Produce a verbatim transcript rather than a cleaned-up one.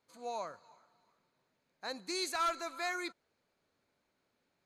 war. And these are the very